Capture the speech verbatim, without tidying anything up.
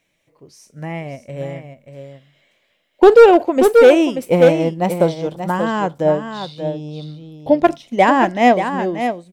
né? É, é... Quando eu comecei, Quando eu comecei é, nessa, é, jornada nessa jornada de, de compartilhar, compartilhar né, os meus... Né, os